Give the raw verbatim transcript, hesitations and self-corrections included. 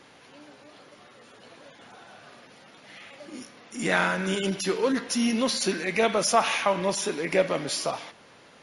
يعني انت قلتي نص الإجابة صح ونص الإجابة مش صح.